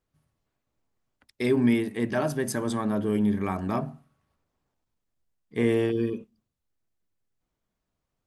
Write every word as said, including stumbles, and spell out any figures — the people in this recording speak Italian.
e, un mese, e dalla Svezia poi sono andato in Irlanda. E